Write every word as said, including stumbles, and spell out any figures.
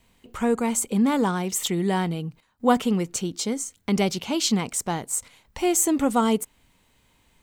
progress in their lives through learning. Working with teachers and education experts, Pearson provides